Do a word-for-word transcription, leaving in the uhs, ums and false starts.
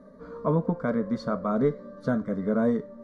अबको कार्य दिशा बारे जानकारी गराए।